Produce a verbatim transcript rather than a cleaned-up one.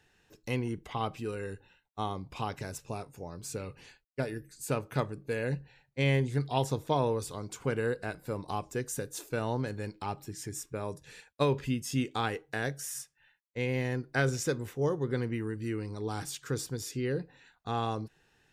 any popular um, podcast platform. So got yourself covered there. And you can also follow us on Twitter at Film Optix. That's film, and then Optix is spelled O P T I X. And as I said before, we're going to be reviewing Last Christmas here. Um,